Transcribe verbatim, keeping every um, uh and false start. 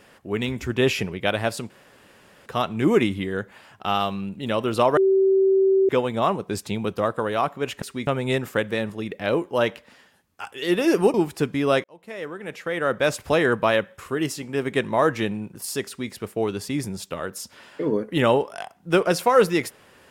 winning tradition. We got to have some continuity here. Um, you know, there's already going on with this team with Darko Rajakovic this week coming in, Fred VanVleet out. Like, it is a move to be like, okay, we're going to trade our best player by a pretty significant margin six weeks before the season starts. It would. You know, the, as far as the